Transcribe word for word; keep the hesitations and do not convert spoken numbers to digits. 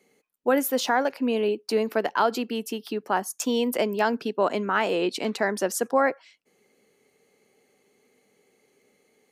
What is the Charlotte community doing for the L G B T Q plus teens and young people in my age in terms of support,